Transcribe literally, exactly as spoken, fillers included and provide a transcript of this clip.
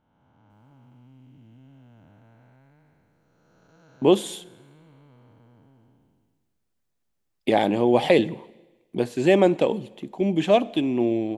بص، يعني هو حلو، بس زي ما انت قلت يكون بشرط انه